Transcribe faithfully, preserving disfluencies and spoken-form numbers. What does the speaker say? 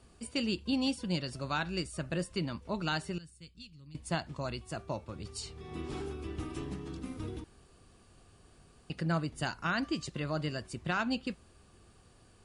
I nisu ni razgovarali sa Brstinom, oglasila se i glumica Gorica Popović. Novica Antić, prevodilac i pravnik, je